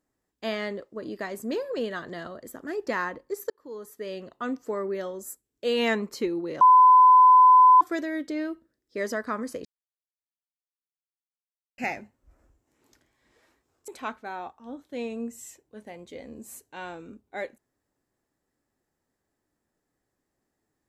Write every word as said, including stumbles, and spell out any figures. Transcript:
And what you guys may or may not know is that my dad is the coolest thing on four wheels and two wheels. Without further ado, here's our conversation. Okay. Let's talk about all things with engines. Um, or